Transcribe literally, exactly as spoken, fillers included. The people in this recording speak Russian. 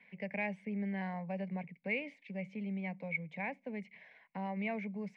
И как раз именно в этот маркетплейс пригласили меня тоже участвовать. А, у меня уже было